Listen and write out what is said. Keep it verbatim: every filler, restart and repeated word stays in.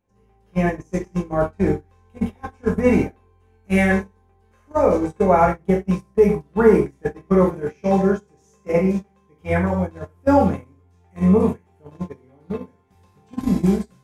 Canon sixteen Mark two, can capture video. And pros go out and get these big rigs that they put over their shoulders to steady the camera when they're filming and moving, filming video and moving. But you can use